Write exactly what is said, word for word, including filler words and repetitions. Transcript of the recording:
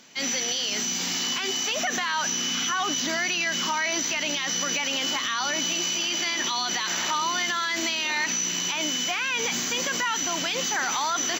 Hands and knees. And think about how dirty your car is getting as we're getting into allergy season, all of that pollen on there. And then think about the winter, all of the